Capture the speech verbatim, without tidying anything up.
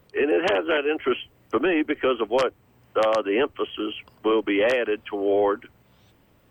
And it has that interest for me because of what uh, the emphasis will be added toward